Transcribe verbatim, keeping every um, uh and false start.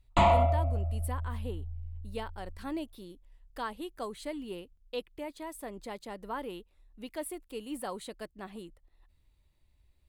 गुंतागुंतीचा आहे, या अर्थाने की काही कौशल्ये एकट्याच्या संचाच्याद्वारे विकसित केली जाऊ शकत नाहीत.